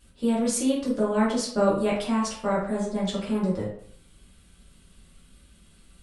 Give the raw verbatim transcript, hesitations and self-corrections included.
He had received the largest vote yet cast for a presidential candidate.